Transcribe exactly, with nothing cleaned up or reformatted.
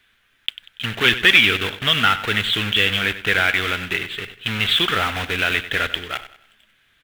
In quel periodo non nacque nessun genio letterario olandese, in nessun ramo della letteratura.